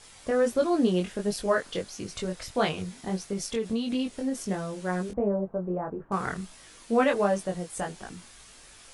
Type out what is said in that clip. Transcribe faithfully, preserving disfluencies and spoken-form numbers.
There was little need for the swart gypsies to explain, as they stood knee-deep in the snow round the bailiff of the Abbey farm, what it was that had sent them.